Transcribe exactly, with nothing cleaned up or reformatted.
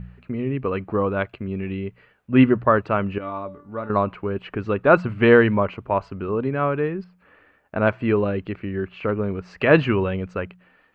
community, but like grow that community, leave your part-time job, run it on Twitch, because like that's very much a possibility nowadays. And I feel like if you're struggling with scheduling, it's like